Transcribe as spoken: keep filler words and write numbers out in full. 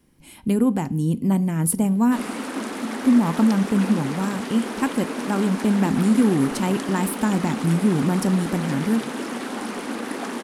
ในรูปแบบนี้นานๆแสดงว่าคุณหมอกำลังเป็นห่วงว่าเอ๊ะถ้าเกิดเรายังเป็นแบบนี้อยู่ใช้ไลฟ์สไตล์แบบนี้อยู่มันจะมีปัญหาเรื่อง